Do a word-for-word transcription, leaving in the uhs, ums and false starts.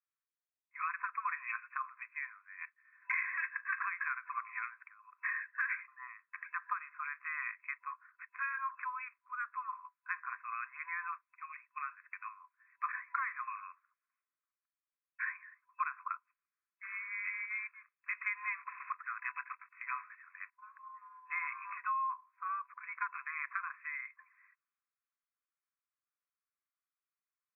言われた通りにやるとちゃんとできるので、書いてある通りにやるんですけど、やっぱりそれで、えっと、普通の教育子だと、なんかその輸入の教育子なんですけど、北海道のコラとか、えー、で天然酵素とかやっぱちょっと違うんですよね。で、一度その作り方で、ただし、